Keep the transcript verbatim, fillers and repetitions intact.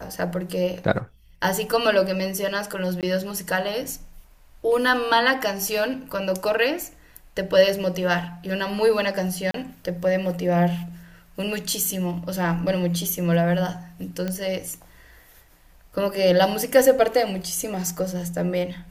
O sea, porque Claro. así como lo que mencionas con los videos musicales, una mala canción cuando corres te puede desmotivar y una muy buena canción te puede motivar un muchísimo, o sea, bueno, muchísimo, la verdad. Entonces, como que la música hace parte de muchísimas cosas también.